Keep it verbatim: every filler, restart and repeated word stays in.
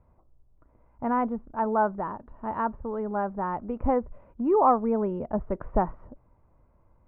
And I just, I love that. I absolutely love that, because you are really a success.